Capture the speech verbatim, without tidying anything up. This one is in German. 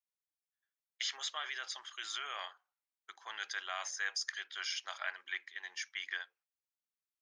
Ich muss mal wieder zum Frisör, bekundete Lars selbstkritisch nach einem Blick in den Spiegel.